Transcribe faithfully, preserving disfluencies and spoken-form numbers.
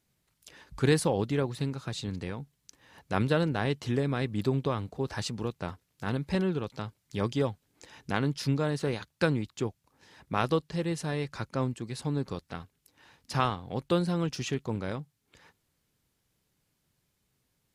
그래서 어디라고 생각하시는데요? 남자는 나의 딜레마에 미동도 않고 다시 물었다. 나는 펜을 들었다. 여기요. 나는 중간에서 약간 위쪽, 마더 테레사에 가까운 쪽에 선을 그었다. 자, 어떤 상을 주실 건가요?